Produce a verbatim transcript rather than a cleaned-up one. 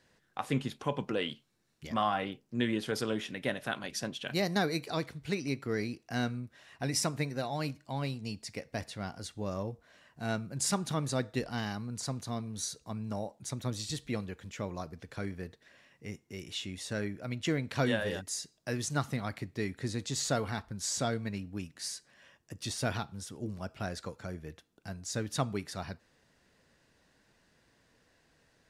I think is probably yeah. my New Year's resolution again, if that makes sense, Jack. Yeah, no, it, I completely agree. Um, and it's something that I, I need to get better at as well. Um, and sometimes I do, am, and sometimes I'm not. Sometimes it's just beyond your control, like with the COVID I- issue. So, I mean, during COVID, yeah, yeah. there was nothing I could do because it just so happens so many weeks. It just so happens that all my players got COVID. And so some weeks I had